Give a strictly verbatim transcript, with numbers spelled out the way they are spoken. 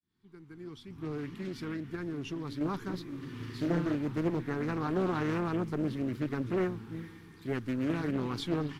Han tenido ciclos de quince, veinte años en sumas y bajas, sino que tenemos que agregar valor, agregar valor también significa empleo, creatividad, innovación.